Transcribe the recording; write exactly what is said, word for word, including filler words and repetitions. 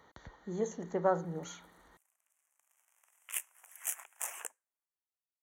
если ты возьмешь